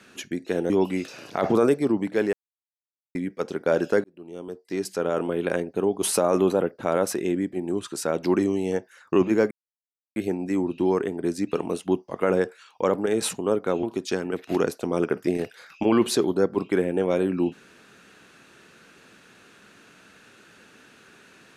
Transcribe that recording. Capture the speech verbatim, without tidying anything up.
कुछ भी कहना होगी। आपको बता दें कि रूबिका इलियास टीवी पत्रकारिता की दुनिया में तेज तरार महिला एंकरों को साल दो हज़ार अठारह से एबीपी न्यूज़ के साथ जुड़ी हुई हैं। रूबिका की हिंदी, उर्दू और अंग्रेजी पर मजबूत पकड़ है और अपने इस हुनर का वो उनके चैन में पूरा इस्तेमाल करती हैं। मूल रूप से उदयपुर की रहने वाली